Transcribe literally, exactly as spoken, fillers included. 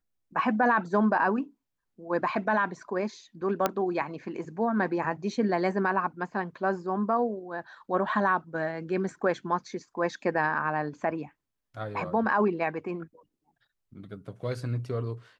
بحب العب زومبا قوي، وبحب العب سكواش. دول برضو يعني في الاسبوع ما بيعديش الا لازم العب مثلا كلاس زومبا و- واروح العب جيم سكواش، ماتش سكواش كده على السريع. ايوه، ايوه. بحبهم قوي اللعبتين. بجد طب كويس ان انت برضه